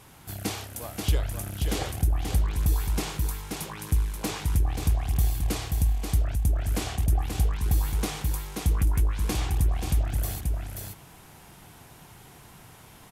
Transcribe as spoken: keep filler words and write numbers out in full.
Check, check.